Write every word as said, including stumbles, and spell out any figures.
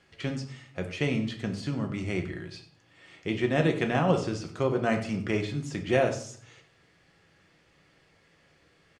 have changed consumer behaviors. A genetic analysis of COVID nineteen patients suggests